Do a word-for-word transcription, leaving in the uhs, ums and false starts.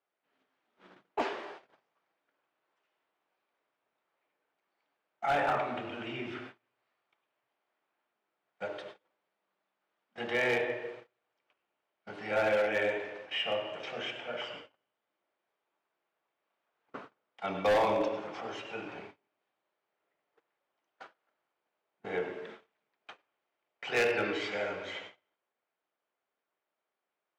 I happen to believe that the day that the I R A shot the first person and bombed the first building, they played themselves